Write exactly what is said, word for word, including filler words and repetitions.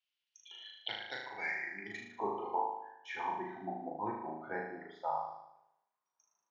Tak takové je měřítko toho, čeho bychom mohli konkrétně dosáhnout.